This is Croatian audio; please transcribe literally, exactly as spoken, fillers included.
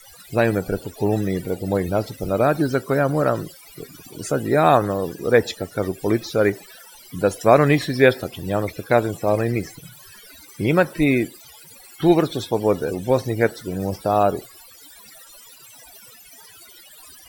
znaju me preko kolumni i preko mojih nastupa na radiju, za koje ja moram sad javno reći, kad kažu političari, da stvarno nisu izvještačeni. Ja ono što kažem stvarno i mislim. I imati tu vrstu slobode u Bosni i Hercegovini, u Mostaru,